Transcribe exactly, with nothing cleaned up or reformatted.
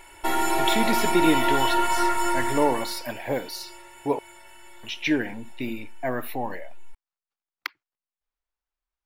The two disobedient daughters, Aglaurus and Herse, were during the Arrephoria.